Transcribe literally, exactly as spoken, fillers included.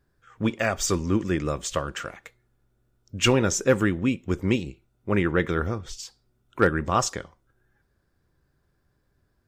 We absolutely love Star Trek. Join us every week with me, one of your regular hosts, Gregory Bosco.